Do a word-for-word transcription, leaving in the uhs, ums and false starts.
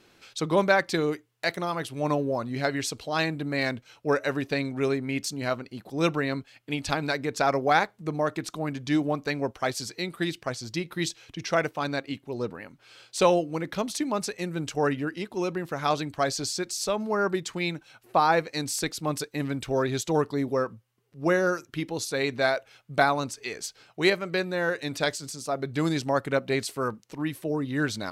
So going back to economics one oh one, you have your supply and demand where everything really meets and you have an equilibrium. Anytime that gets out of whack, the market's going to do one thing where prices increase, prices decrease to try to find that equilibrium. So when it comes to months of inventory, your equilibrium for housing prices sits somewhere between five and six months of inventory historically, where where people say that balance is. We haven't been there in Texas since I've been doing these market updates for three, four years now.